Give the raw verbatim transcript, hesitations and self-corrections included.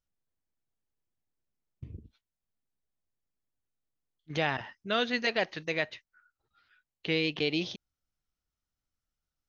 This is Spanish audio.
Ya, no, sí te cacho, te cacho. Que querís